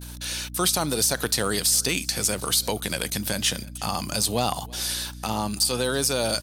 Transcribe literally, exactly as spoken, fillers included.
First time that a Secretary of State has ever spoken at a convention um, as well. Um, so there is a